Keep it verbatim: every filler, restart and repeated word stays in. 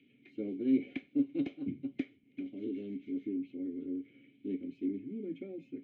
So, but anyway, I'll hug them, you know, feel them sorry, whatever. Then they come see me. Oh, my child's sick.